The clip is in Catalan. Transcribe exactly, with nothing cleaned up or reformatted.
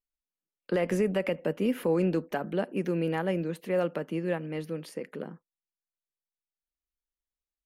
L'èxit d'aquest patí fou indubtable i dominà la indústria del patí durant més d'un segle.